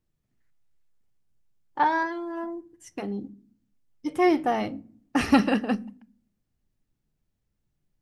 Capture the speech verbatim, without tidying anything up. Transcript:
あー、確かに。え、食べたい。